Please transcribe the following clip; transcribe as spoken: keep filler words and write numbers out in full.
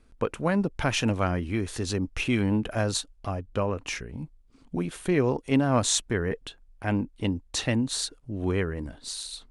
But when the passion of our youth is impugned as idolatry, we feel in our spirit an intense weariness.